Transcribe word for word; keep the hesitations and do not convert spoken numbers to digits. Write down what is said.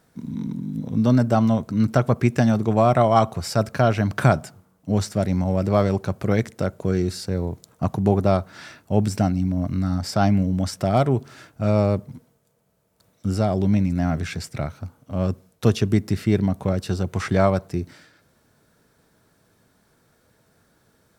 donedavno na takva pitanja odgovarao ako sad kažem kad ostvarimo ova dva velika projekta koji se, ako Bog da, obzdanimo na sajmu u Mostaru, za aluminij nema više straha. To će biti firma koja će zapošljavati